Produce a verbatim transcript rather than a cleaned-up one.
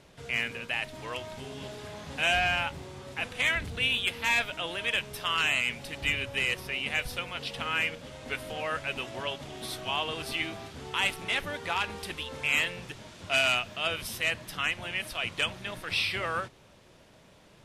and that whirlpool. Uh, apparently you have a limit of time to do this, so you have so much time before uh, the whirlpool swallows you. I've never gotten to the end uh, of said time limit, so I don't know for sure.